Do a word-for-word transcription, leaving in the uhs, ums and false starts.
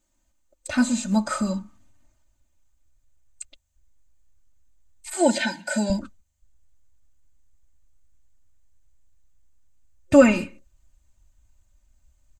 它是什么科？妇产科。对。